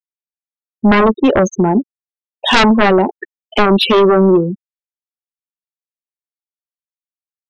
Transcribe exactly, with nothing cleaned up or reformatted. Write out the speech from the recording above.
Maliki Osman, Tham Hwalak, and Chae Won Yu.